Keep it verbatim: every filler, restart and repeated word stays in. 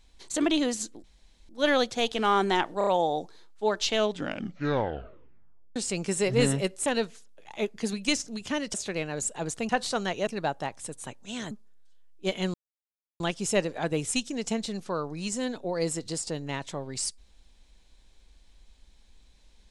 somebody who's literally taken on that role for children. Yeah. Interesting, because it mm-hmm. is, it's kind of, because we just, we kind of yesterday, and I was, I was thinking, touched on that yesterday about that, because it's like, man, yeah, and like you said, are they seeking attention for a reason, or is it just a natural response?